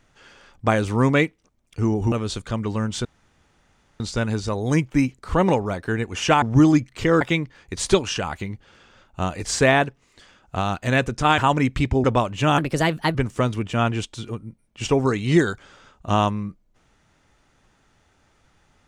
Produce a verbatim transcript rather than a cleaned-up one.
by his roommate, who, who one of us have come to learn since. Since then, has a lengthy criminal record. It was shocking, really shocking. It's still shocking. Uh, it's sad. Uh, and at the time, how many people about John? Because I've I've been friends with John just just over a year. Um,